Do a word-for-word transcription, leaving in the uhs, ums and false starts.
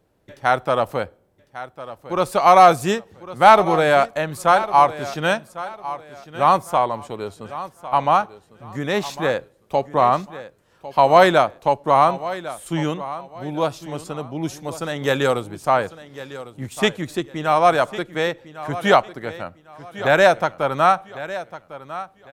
her tarafı. Her tarafı. Burası arazi. Burası ver arazi, buraya emsal ver buraya artışını, emsal artışını rant sağlamış oluyorsunuz. Rant Ama oluyorsunuz. güneşle Ama toprağın, güneşle, toprağın havayla toprağın, havayla, suyun toprağın, bulaşmasını, suyun, buluşmasını engelliyoruz biz. Hayır. Yüksek Hayır. yüksek binalar yaptık yüksek ve binalar kötü yaptık efendim. Dere yataklarına, dere yataklarına